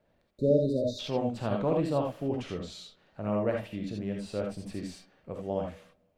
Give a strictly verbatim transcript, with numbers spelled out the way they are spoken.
God is our strong tower. God is our fortress and our refuge in the uncertainties of life.